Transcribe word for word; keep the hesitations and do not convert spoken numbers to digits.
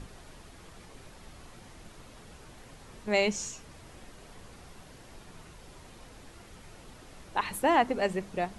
ماشي. احسها هتبقى زفرة.